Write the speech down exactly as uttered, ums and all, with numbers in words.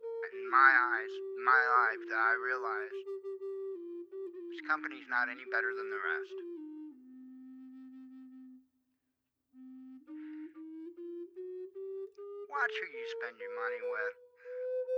in my eyes, in my life, that I realized this company's not any better than the rest. Watch who you spend your money with.